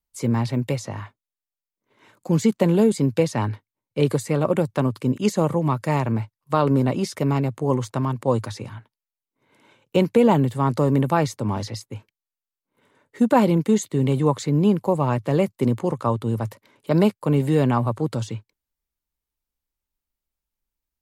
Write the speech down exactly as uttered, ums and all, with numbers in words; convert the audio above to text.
etsimään sen pesää. Kun sitten löysin pesän, eikö siellä odottanutkin iso ruma käärme valmiina iskemään ja puolustamaan poikasiaan. En pelännyt, vaan toimin vaistomaisesti. Hypähdin pystyyn ja juoksin niin kovaa, että lettini purkautuivat ja mekkoni vyönauha putosi.